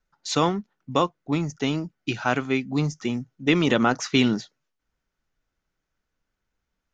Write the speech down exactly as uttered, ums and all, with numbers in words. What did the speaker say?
Son Bob Weinstein y Harvey Weinstein de Miramax Films.